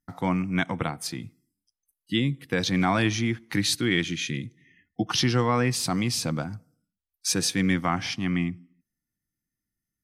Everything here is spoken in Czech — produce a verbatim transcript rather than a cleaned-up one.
zákon neobrácí. Ti, kteří náleží v Kristu Ježíši, ukřižovali sami sebe se svými vášněmi